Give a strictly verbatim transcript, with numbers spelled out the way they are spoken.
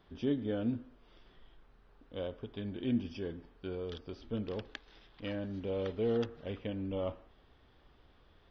jig gun, uh, put the into, into jig the the spindle, and uh, there I can uh,